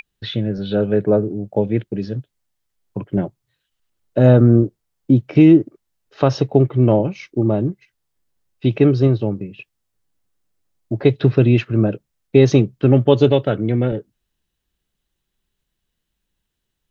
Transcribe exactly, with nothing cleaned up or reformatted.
chinesas já veio de lá o Covid, por exemplo, porque não? Ahm, e que faça com que nós, humanos, fiquemos em zombies. O que é que tu farias primeiro? É assim, tu não podes adotar nenhuma.